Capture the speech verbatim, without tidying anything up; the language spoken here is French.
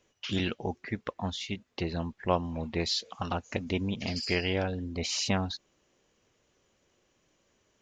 Il occupe ensuite des emplois modestes à l'Académie impériale des sciences.